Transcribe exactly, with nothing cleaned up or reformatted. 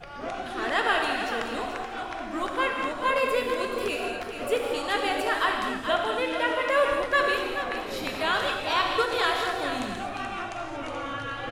ভাড়া বাড়ির জন্য ব্রোকার ব্রোকারেজের মধ্যে যে কেনা বেচা আর বিজ্ঞাপনের টাকাটাও ঢোকাবে সেটা আমি একদমই আশা করিনি।